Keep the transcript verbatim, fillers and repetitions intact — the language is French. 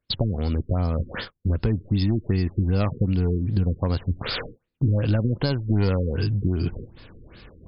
on n'a pas, on n'a pas utilisé ces, ces erreurs comme de, de l'information. L'avantage de, de